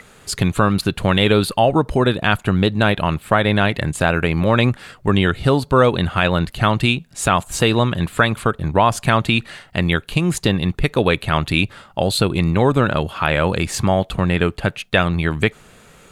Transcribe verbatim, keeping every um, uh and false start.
This confirms the tornadoes, all reported after midnight on Friday night and Saturday morning, were near Hillsborough in Highland County, South Salem and Frankfort in Ross County, and near Kingston in Pickaway County. Also in northern Ohio, a small tornado touched down near Victor.